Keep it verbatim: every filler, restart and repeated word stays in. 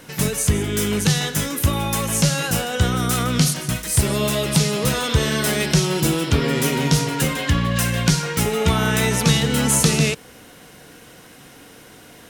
For sins and false alarms, soar to America the brave. Wise men say